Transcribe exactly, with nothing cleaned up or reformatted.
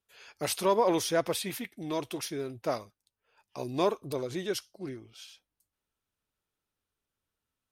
Es troba a l'Oceà Pacífic nord-occidental: el nord de les illes Kurils.